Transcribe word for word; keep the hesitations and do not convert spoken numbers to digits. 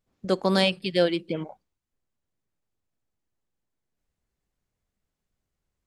どこの駅で降りても。